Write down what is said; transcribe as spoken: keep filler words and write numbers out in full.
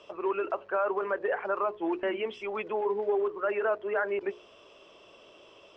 نحضروا للأذكار والمدائح للرسول، يمشي ويدور هو وصغيراته يعني مش